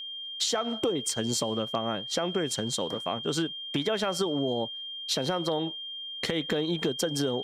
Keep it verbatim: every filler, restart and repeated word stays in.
相对成熟的方案，相对成熟的方案就是比较像是我想象中可以跟一个政治人物